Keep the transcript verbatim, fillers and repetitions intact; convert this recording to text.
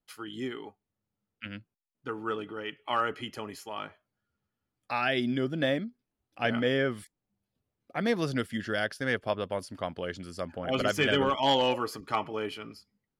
for you. Mm-hmm. They're really great. R I P Tony Sly. I know the name. Yeah. I may have I may have listened to a few tracks. They may have popped up on some compilations at some point. I was going to say never... they were all over some compilations.